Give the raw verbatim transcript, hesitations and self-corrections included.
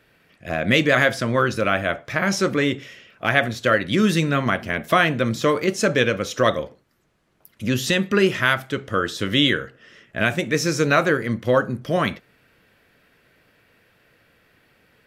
Uh, maybe I have some words that I have passively. I haven't started using them. I can't find them. So it's a bit of a struggle. You simply have to persevere. And I think this is another important point.